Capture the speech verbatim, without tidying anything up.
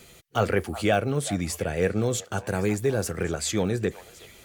Al refugiarnos y distraernos a través de las relaciones de